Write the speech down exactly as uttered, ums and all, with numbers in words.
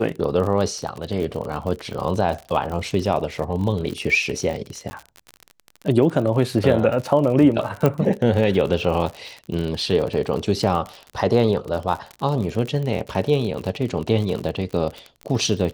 对，有的时候想的这种，然后只能在晚上睡觉的时候梦里去实现一下。有可能会实现的、嗯、超能力嘛。有的时候嗯是有这种，就像拍电影的话啊、哦，你说真的拍电影的这种电影的这个故事的